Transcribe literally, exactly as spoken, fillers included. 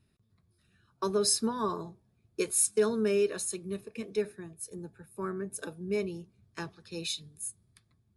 Although small, it still made a significant difference in the performance of many applications.